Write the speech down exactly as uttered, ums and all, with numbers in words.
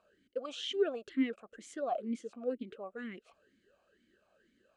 It was surely time for Priscilla and Missus Morgan to arrive.